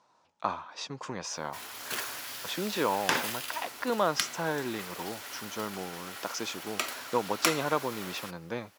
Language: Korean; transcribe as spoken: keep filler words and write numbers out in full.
아, 심쿵했어요. 심지어 정말 깔끔한 스타일링으로 중절모를 딱 쓰시고 너무 멋쟁이 할아버님이셨는데